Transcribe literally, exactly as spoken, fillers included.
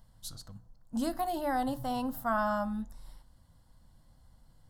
system? You're going to hear anything from